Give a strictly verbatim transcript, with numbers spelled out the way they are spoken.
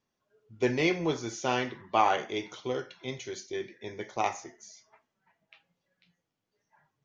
The name was assigned by a clerk interested in the classics.